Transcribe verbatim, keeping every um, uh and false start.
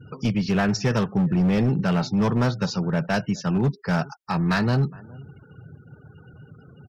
i vigilància del compliment de les normes de seguretat i salut que emanen